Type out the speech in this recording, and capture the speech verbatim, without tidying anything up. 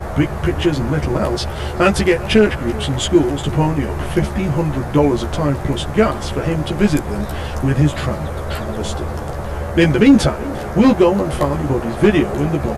big pictures and little else, and to get church groups and schools to pony up fifteen hundred dollars a time plus gas for him to visit them with his tra travesty. In the meantime, we'll go and find your buddy's video in the book